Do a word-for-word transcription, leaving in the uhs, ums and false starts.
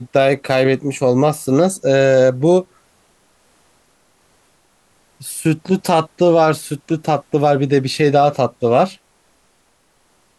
iddiayı kaybetmiş olmazsınız. Ee, bu sütlü tatlı var, sütlü tatlı var, bir de bir şey daha tatlı var.